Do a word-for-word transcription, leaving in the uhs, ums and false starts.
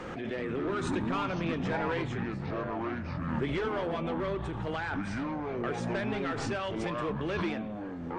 Today, the worst economy in generations. The euro on the road to collapse. Our spending ourselves into oblivion.